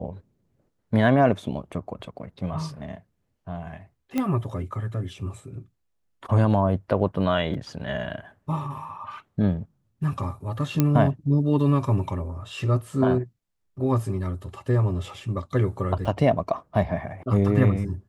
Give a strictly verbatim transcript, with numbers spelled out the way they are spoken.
南アルプスもちょこちょこ行きますあ、ね。はい。富山とか行かれたりします？富山は行ったことないですね。ああうん。なんか、私のスはい。ノーボード仲間からは4はい。月、ごがつになると立山の写真ばっかり送られあ、てきて、立山か。はいはいはい。あ、立山でへえ。すね。